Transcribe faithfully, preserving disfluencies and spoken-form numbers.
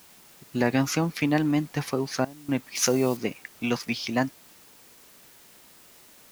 La canción finalmente fue usada en un episodio de "Los Vigilantes".